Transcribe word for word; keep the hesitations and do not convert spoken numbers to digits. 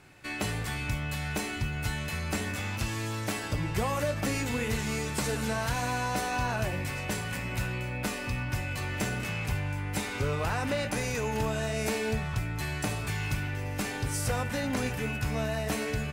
I'm gonna be with you tonight, though I may be away. It's something we can play.